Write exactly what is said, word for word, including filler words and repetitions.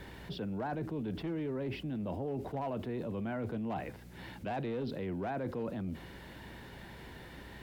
and radical deterioration in the whole quality of American life. That is a radical em-